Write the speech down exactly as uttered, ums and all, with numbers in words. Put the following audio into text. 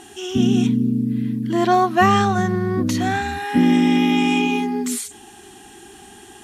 Little Valentine.